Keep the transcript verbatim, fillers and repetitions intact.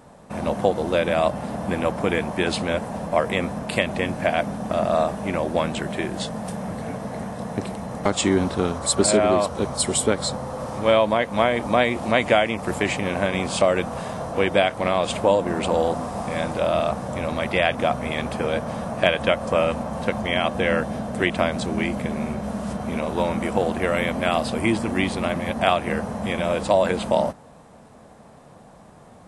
And they'll pull the lead out, and then they'll put in bismuth or in Kent Impact, uh, you know, ones or twos. Okay. What got you into specific well, respects? Well, my, my, my, my guiding for fishing and hunting started way back when I was twelve years old, and uh, you know, my dad got me into it. Had a duck club, took me out there three times a week, and you know, lo and behold, here I am now. So he's the reason I'm out here. You know, it's all his fault.